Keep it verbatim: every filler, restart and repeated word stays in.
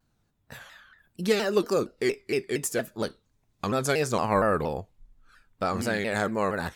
Yeah, look, look, it, it it's definitely, look, I'm not saying it's not horror at all, but I'm mm-hmm. saying it had more of an